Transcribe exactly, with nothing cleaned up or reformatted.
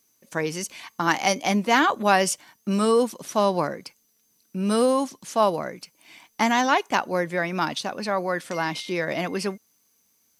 phrases. Uh, and, and that was move forward. Move forward. And I like that word very much. That was our word for last year. And it was a